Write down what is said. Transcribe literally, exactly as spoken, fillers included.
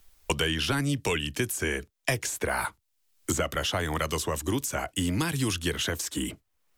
Podejrzani politycy ekstra. Zapraszają Radosław Gruca i Mariusz Gierszewski.